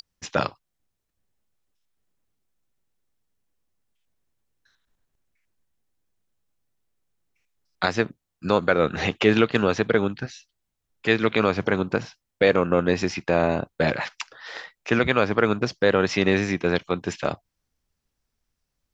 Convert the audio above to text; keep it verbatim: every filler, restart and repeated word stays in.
Estado. Hace, no, perdón, ¿qué es lo que no hace preguntas? ¿Qué es lo que no hace preguntas, pero no necesita, ver, ¿qué es lo que no hace preguntas, pero sí necesita ser contestado?